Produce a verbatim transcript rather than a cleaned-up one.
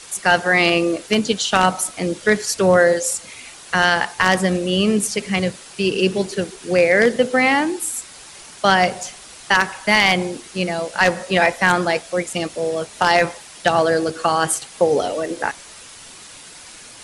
discovering vintage shops and thrift stores uh, as a means to kind of be able to wear the brands. But back then, you know, I you know I found, like, for example, a five dollar Lacoste polo, and that